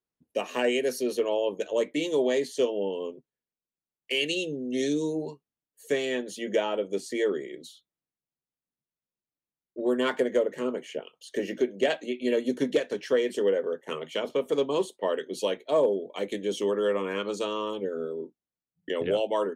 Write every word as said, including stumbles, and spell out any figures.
the hiatuses and all of that, like being away so long, any new fans you got of the series were not going to go to comic shops because you couldn't get, you, you know, you could get the trades or whatever at comic shops, but for the most part, it was like, oh, I can just order it on Amazon or, you know, yeah. Walmart or